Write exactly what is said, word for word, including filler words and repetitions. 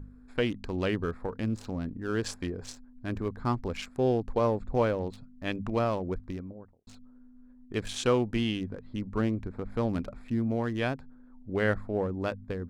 fate to labor for insolent Eurystheus, and to accomplish full twelve toils, and dwell with the immortals. If so be that he bring to fulfillment a few more yet, wherefore let there